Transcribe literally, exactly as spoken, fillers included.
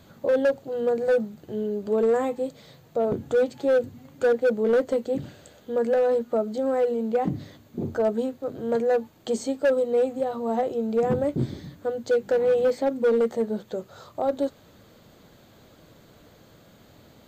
वो लोग मतलब बोलना है कि ट्वीट के करके बोले थे कि मतलब पबजी मोबाइल इंडिया कभी मतलब किसी को भी नहीं दिया हुआ है, इंडिया में हम चेक करें, ये सब बोले थे दोस्तों। और दोस्तों